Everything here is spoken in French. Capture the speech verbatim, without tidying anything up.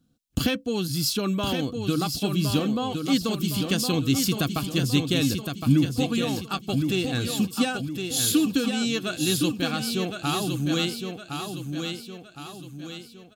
Prépositionnement, Prépositionnement de l'approvisionnement, identification des sites à partir desquels nous pourrions apporter un soutien, soutenir les opérations à avouer.